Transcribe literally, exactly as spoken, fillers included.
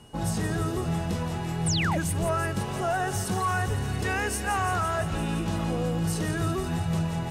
Cause one plus one does not equal two.